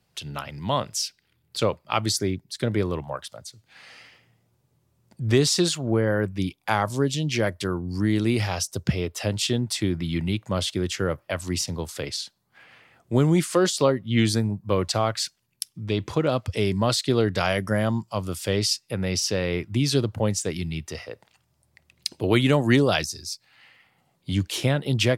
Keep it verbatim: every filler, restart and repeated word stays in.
to nine months. So obviously, it's going to be a little more expensive. This is where the average injector really has to pay attention to the unique musculature of every single face. When we first start using Botox, they put up a muscular diagram of the face and they say, these are the points that you need to hit. But what you don't realize is you can't inject